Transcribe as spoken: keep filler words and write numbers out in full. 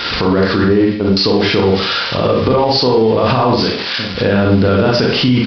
for recreation and social, uh, but also uh, housing. And uh, that's a key